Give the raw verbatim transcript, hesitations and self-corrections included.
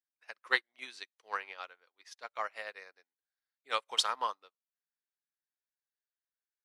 had great music pouring out of it. We stuck our head in, and you know, of course, I'm on the